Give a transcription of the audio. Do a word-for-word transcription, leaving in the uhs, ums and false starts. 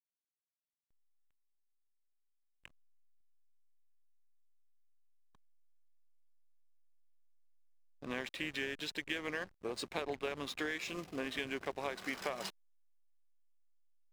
And there's T J just a giving her. That's a pedal demonstration, and then he's going to do a couple high-speed passes.